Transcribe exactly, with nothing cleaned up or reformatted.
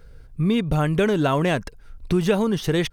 मी भांडण लावण्यात तुझ्याहून श्रेष्ठ